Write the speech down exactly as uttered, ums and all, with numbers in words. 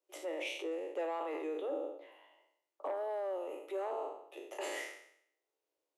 devam ediyordu. Aa ya